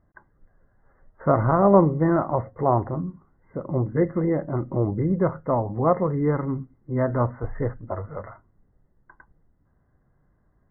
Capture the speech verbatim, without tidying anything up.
Ferhalen binne as planten, se ûntwikkelje in ûnbidich tal woartelhierren eardat se sichtber wurde.